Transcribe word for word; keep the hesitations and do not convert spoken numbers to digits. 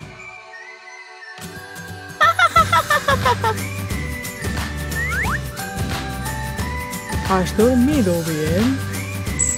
Pastor, middle bien.